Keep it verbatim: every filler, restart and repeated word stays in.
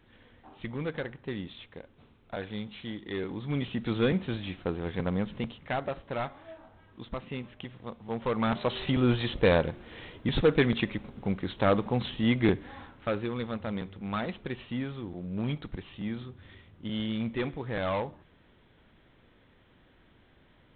Segunda característica, a gente, os municípios, antes de fazer o agendamento, têm que cadastrar os pacientes que vão formar suas filas de espera. Isso vai permitir que, com que o Estado consiga fazer um levantamento mais preciso, ou muito preciso, e em tempo real,